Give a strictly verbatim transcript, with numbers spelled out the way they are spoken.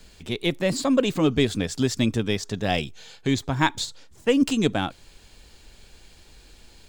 If there's somebody from a business listening to this today who's perhaps thinking about